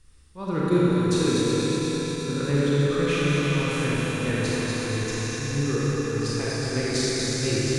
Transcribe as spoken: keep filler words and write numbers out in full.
Rather a good one too, that there was an impression of my friend again to in Europe as, as legacy to me.